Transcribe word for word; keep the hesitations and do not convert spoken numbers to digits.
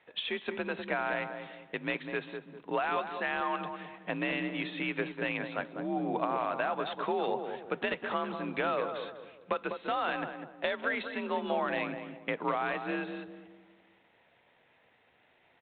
It shoots up in the sky, it makes this loud sound, and then you see this thing, and it's like, ooh, ah, that was cool. But then it comes and goes. But the sun, every single morning, it rises